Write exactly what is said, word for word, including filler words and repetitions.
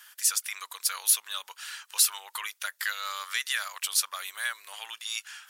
ty sa s tým dokonca osobne alebo po svojom okolí, tak vedia, o čom sa bavíme. Mnoho ľudí